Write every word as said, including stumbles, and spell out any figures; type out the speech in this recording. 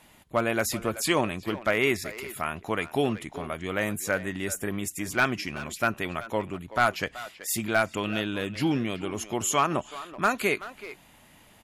qual è la situazione in quel paese che fa ancora i conti con la violenza degli estremisti islamici nonostante un accordo di pace siglato nel giugno dello scorso anno, ma anche